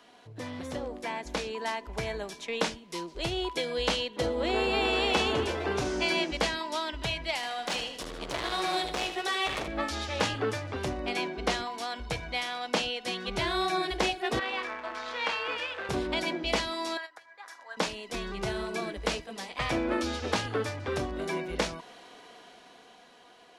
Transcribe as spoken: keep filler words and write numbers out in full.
So flies free like a willow tree. Do we, do we, do we? And if you don't wanna be down with me, you don't wanna be from my apple tree. And if you don't wanna be down with me, then you don't wanna be from my apple tree. And if you don't wanna be down with me, then you don't wanna be from my apple tree.